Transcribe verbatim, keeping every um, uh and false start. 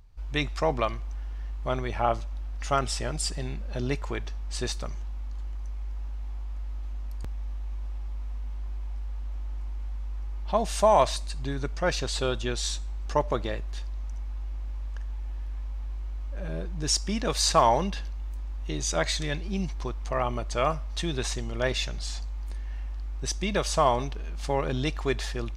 big problem when we have transients in a liquid system. How fast do the pressure surges propagate? Uh, the speed of sound is actually an input parameter to the simulations. The speed of sound for a liquid filled